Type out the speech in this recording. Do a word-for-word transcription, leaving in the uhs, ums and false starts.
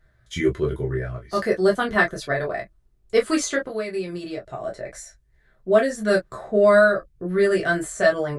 geopolitical realities. Okay, let's unpack this right away. If we strip away the immediate politics, what is the core, really unsettling